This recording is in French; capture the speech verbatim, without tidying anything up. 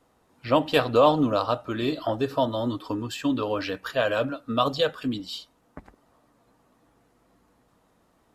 Jean-Pierre Door nous l'a rappelé en défendant notre motion de rejet préalable mardi après-midi.